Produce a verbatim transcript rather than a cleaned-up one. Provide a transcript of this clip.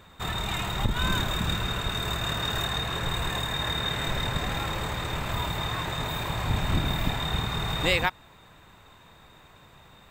นี่ครับ